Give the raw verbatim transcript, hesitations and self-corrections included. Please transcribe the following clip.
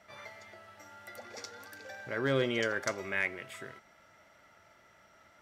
What I really need are a couple magnet shrooms.